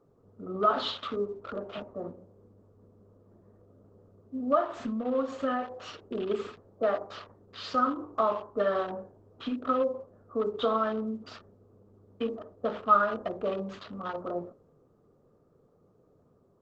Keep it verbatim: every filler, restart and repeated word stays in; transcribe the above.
rush to protect them. What's more sad is that some of the people who joined in the fight against migrants